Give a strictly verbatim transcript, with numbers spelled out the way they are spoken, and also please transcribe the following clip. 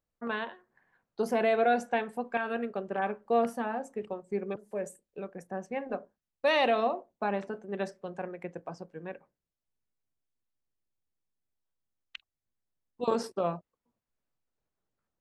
forma, tu cerebro está enfocado en encontrar cosas que confirmen pues lo que estás viendo. Pero para esto tendrías que contarme qué te pasó primero. Justo.